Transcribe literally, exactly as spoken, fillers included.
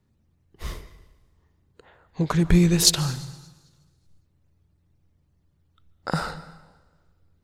What could it be this time?